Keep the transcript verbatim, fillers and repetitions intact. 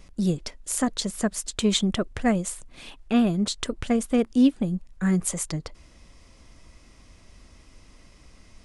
Yet such a substitution took place, and took place that evening, I insisted.